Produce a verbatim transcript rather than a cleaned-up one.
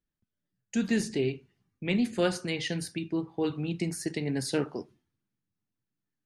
To this day, many First Nations people hold meetings sitting in a circle.